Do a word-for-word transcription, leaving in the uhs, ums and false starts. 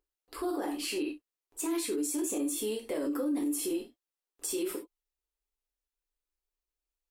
托管室、家属休闲区等功能区，祈福。